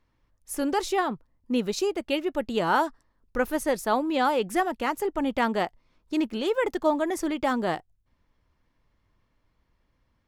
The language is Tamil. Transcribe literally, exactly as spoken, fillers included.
சுந்தர்ஷாம், நீ விஷயத்த கேள்விப்பட்டியா? புரொஃபசர் சௌமியா எக்ஸாம கேன்சல் பண்ணிட்டாங்க. இன்னிக்கு லீவ் எடுத்துக்கோங்கன்னு சொல்லிட்டாங்க.